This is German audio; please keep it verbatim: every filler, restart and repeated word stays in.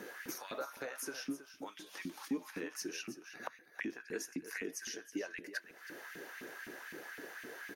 Vorderpfälzischen und dem Kurpfälzischen bildet es die pfälzische Dialekt.